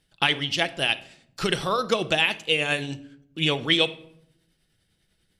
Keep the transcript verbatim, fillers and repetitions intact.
I reject that. Could her go back and, you know, reopen?